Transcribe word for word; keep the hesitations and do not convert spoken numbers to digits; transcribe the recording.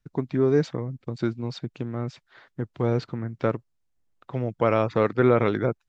contigo de eso, entonces no sé qué más me puedas comentar como para saber de la realidad.